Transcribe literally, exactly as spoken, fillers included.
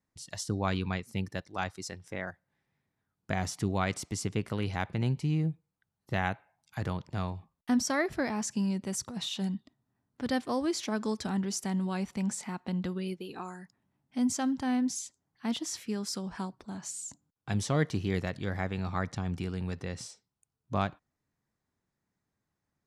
as to why you might think that life is unfair. But as to why it's specifically happening to you, that I don't know. I'm sorry for asking you this question, but I've always struggled to understand why things happen the way they are, and sometimes I just feel so helpless. I'm sorry to hear that you're having a hard time dealing with this, but